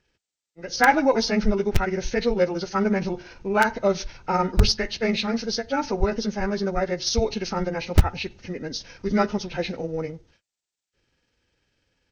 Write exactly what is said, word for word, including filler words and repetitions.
But sadly, what we're seeing from the Liberal Party at a federal level is a fundamental lack of um, respect being shown for the sector, for workers and families in the way they've sought to defund the national partnership commitments with no consultation or warning.